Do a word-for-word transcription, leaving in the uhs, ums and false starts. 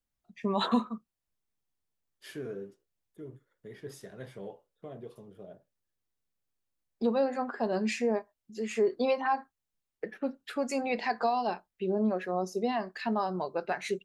是吗？是的，就没事闲的时候突然就哼出来。有没有一种可能是，就是因为它出出镜率太高了，比如你有时候随便看到某个短视频，